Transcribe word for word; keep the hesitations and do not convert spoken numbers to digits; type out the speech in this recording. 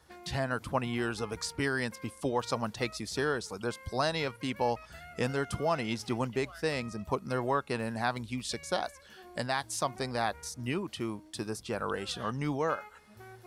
ten or twenty years of experience before someone takes you seriously. There's plenty of people in their twenties doing big things and putting their work in and having huge success. And that's something that's new to, to this generation, or newer.